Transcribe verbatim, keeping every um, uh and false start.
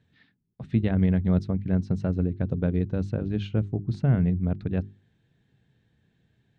a figyelmének nyolcvan-kilencven százalékát a bevételszerzésre fókuszálni, mert hogy